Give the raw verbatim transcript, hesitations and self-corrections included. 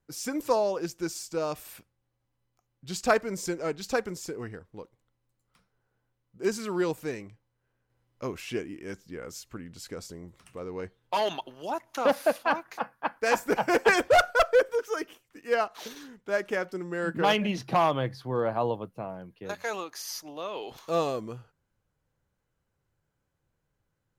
synthol is this stuff. Just type in synth. Uh, just type in synth. We're here. Look, this is a real thing. Oh shit! It's, yeah, it's pretty disgusting. By the way. Oh my, what the fuck? That's the. It looks like yeah, that Captain America. nineties comics were a hell of a time, kid. That guy looks slow. Um.